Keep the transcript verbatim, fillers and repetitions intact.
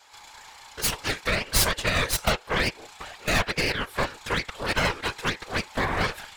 This will do things such as upgrade Navigator from three point oh to three point five,